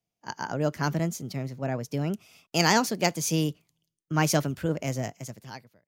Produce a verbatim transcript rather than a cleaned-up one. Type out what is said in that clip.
a, a real confidence in terms of what I was doing. And I also got to see myself improve as a as a photographer.